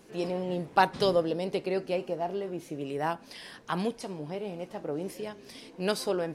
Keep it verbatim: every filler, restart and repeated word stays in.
Tiene un impacto doblemente, creo que hay que darle visibilidad a muchas mujeres en esta provincia, no solo en